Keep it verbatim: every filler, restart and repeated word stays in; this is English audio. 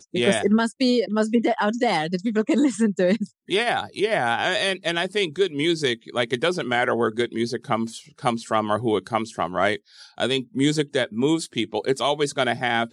Because yeah. it must be it must be out there that people can listen to it. Yeah, yeah. And and I think good music, like, it doesn't matter where good music comes comes from or who it comes from, right? I think music that moves people, it's always going to have